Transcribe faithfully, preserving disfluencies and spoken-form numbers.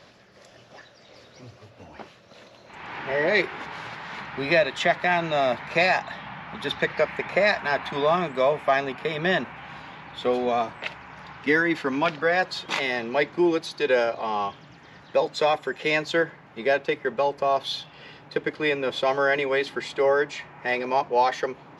Good boy. All right, we got to check on the cat. We just picked up the cat not too long ago. Finally came in. So uh, Gary from Mud Brats and Mike Gulitz did a uh, belts off for cancer. You got to take your belt offs typically in the summer anyways for storage. Hang them up, wash them,